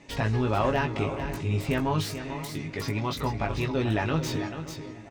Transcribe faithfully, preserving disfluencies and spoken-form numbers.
esta nueva hora que iniciamos y que seguimos compartiendo en la noche.